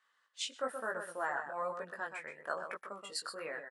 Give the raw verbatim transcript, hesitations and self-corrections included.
She preferred a flat, more open country that left approaches clear.